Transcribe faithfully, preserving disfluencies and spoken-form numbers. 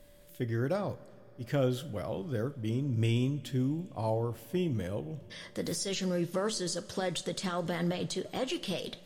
figure it out. Because, well, they're being mean to our female. The decision reverses a pledge the Taliban made to educate